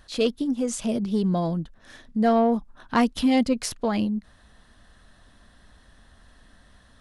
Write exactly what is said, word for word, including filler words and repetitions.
Shaking his head, he moaned, "No, I can't explain.